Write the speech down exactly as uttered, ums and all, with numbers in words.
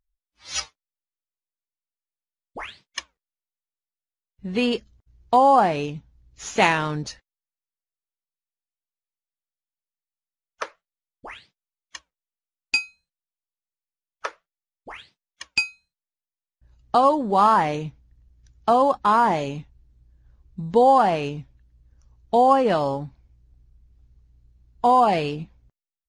The oi sound. O-Y, O-I, boy, oil, oi.